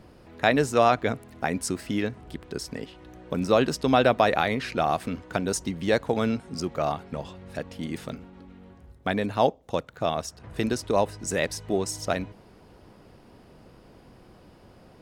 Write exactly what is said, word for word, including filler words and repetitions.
Keine Sorge, ein zu viel gibt es nicht. Und solltest du mal dabei einschlafen, kann das die Wirkungen sogar noch vertiefen. Meinen Hauptpodcast findest du auf Selbstbewusstsein